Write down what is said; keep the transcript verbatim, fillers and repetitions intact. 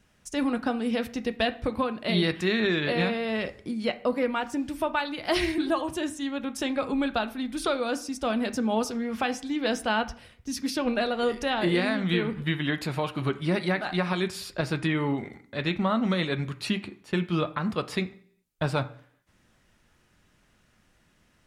det hun er kommet i heftig debat på grund af. Ja, det... Øh, ja. ja, okay Martin, du får bare lige lov til at sige, hvad du tænker umiddelbart, fordi du så jo også historien her til morges, og vi var faktisk lige ved at starte diskussionen allerede der. Ja, vi, vi vil jo ikke tage forskud på det. Jeg, jeg, jeg har lidt... Altså, det er jo... Er det ikke meget normalt, at en butik tilbyder andre ting? Altså...